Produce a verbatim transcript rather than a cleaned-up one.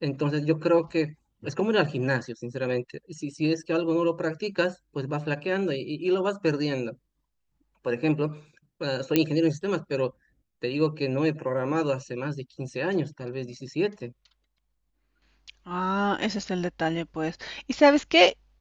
Entonces yo creo que es como ir al gimnasio, sinceramente. Si, si es que algo no lo practicas, pues va flaqueando y, y lo vas perdiendo. Por ejemplo, eh, soy ingeniero en sistemas, pero te digo que no he programado hace más de quince años, tal vez diecisiete. Ah, ese es el detalle, pues. ¿Y sabes qué?